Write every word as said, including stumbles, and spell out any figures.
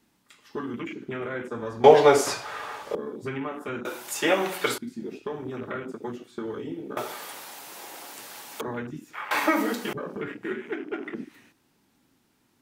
В школе ведущих мне нравится возможность заниматься тем в перспективе, что мне нравится больше всего, именно проводить